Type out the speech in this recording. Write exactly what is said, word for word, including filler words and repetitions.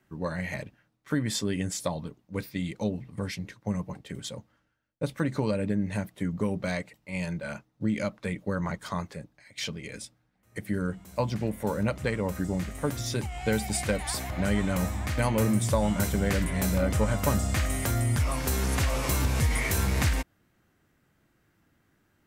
where I had previously installed it with the old version two point oh point two. So that's pretty cool that I didn't have to go back and uh, re-update where my content actually is. If you're eligible for an update or if you're going to purchase it, there's the steps. Now you know. Download them, install them, activate them, and uh, go have fun.